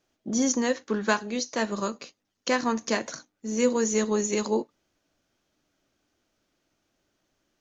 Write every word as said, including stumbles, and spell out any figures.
dix-neuf boulevard Gustave Roch, quarante-quatre, zéro zéro zéro